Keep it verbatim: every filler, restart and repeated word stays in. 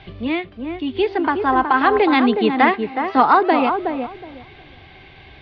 Kiki sempat salah paham dengan Nikita soal bayar.